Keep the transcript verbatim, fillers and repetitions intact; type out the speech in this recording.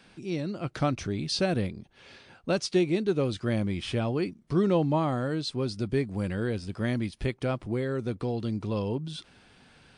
in a country setting. Let's dig into those Grammys, shall we? Bruno Mars was the big winner as the Grammys picked up where the Golden Globes.